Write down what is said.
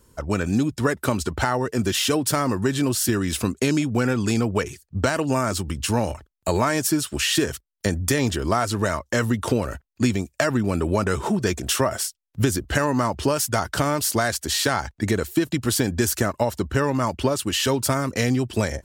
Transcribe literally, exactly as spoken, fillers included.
When a new threat comes to power in the Showtime original series from Emmy winner Lena Waithe, battle lines will be drawn, alliances will shift, and danger lies around every corner, leaving everyone to wonder who they can trust. Visit ParamountPlus.com slash The Chi to get a fifty percent discount off the Paramount Plus with Showtime annual plan.